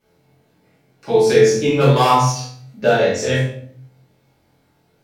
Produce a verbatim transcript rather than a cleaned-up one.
Paul says, in the last days.